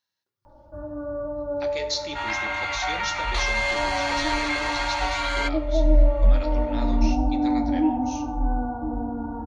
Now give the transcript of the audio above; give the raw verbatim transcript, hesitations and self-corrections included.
Aquests tipus d'infeccions també són comuns després de desastres naturals, com ara tornados i terratrèmols.